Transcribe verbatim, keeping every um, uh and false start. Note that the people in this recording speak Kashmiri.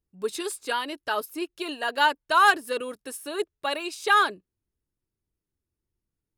بہٕ چھس چانہ توثیق کہ لگاتار ضرورتہٕ سۭتۍ پریشان۔